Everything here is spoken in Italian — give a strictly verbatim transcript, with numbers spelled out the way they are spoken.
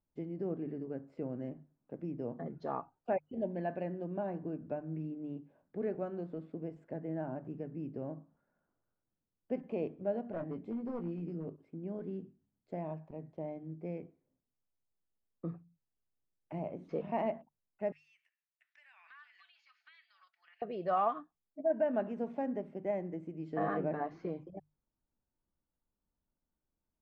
genitori l'educazione, capito? Eh già, Cioè, io non me la prendo mai con i bambini, pure quando sono super scatenati, capito? Perché vado a prendere i genitori e gli dico, signori, c'è altra gente, mm, eh, sì. cioè, capito? Però, Ma alcuni si offendono pure, capito? eh, vabbè, ma chi si offende è fedente, si dice dalle Eh parti. beh, sì.